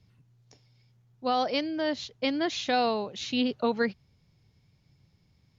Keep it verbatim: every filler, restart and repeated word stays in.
Well, in the sh- in the show, she over